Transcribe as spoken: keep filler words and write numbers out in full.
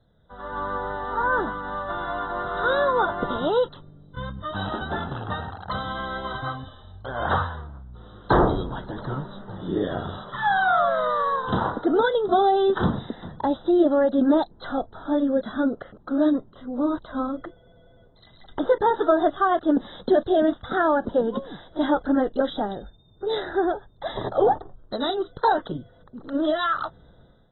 Good morning, boys. I see you've already met top Hollywood hunk Grunt Warthog. Sir Percival has hired him to appear as Power Pig to help promote your show. Oh, the name's Perky.